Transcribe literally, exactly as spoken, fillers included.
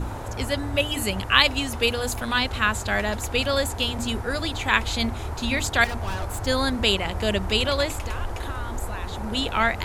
is amazing. I've used Betalist for my past startups. Betalist gains you early traction to your startup while it's still in beta. Go to betalist dot com slash we are